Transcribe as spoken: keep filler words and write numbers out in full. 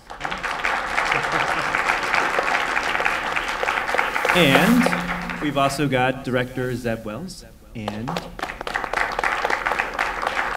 And we've also got director Zeb Wells and